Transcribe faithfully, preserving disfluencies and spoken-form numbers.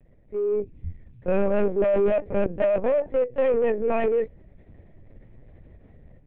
Продовольствие не знаю.